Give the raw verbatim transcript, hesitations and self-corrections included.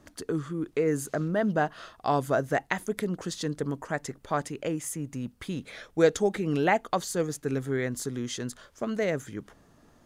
who is a member of the African Christian Democratic Party, A C D P. We're talking lack of service delivery and solutions from their viewpoint.